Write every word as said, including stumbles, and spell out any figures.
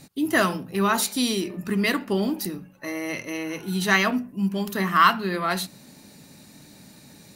Então, eu acho que o primeiro ponto, eh eh, e já é um um ponto errado, eu acho